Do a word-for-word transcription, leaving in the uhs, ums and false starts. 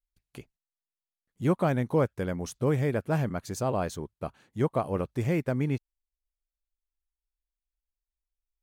Jokainen koettelemus toi heidät lähemmäksi salaisuutta, joka odotti heitä mini